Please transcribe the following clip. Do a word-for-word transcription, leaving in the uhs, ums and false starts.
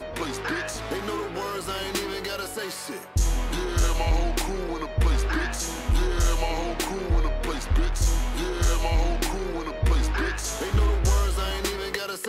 Place, bitch. They know the words, I ain't even gotta say shit. Yeah, my whole crew in the place, bitch. Yeah, my whole crew in the place, bitch. Yeah, my whole crew in the place, bitch. They know the words, I ain't even gotta say